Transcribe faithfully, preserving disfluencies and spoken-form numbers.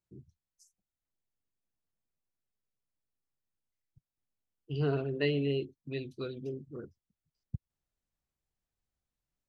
हाँ, नहीं नहीं, बिल्कुल बिल्कुल।